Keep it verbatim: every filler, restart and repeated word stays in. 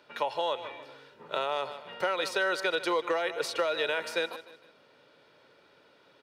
Cajon. Uh, apparently Sarah's going to do a great Australian accent.